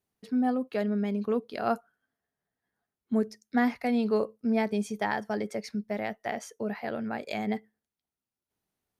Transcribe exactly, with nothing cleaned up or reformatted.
jos mä menen lukioon, niin mä menen niinku lukioon. Mut mä ehkä niinku mietin sitä, että valitseks mä periaatteessa urheilun vai en.